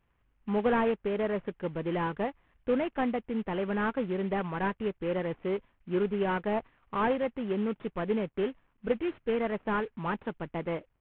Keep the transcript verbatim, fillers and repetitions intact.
முகலாய பேரரசுக்கு பதிலாக துணை கண்டத்தின் தலைவனாக இருந்த மராட்டிய பேரரசு இறுதியாக ஆயிரத்தி எண்ணூற்றி பதினெட்டில் பிரிட்டிஷ் பேரரசால் மாற்றப்பட்டது.